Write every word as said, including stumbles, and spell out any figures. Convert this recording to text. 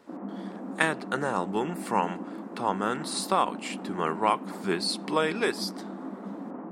Add an album from Tom and Stauch to my Rock This playlist.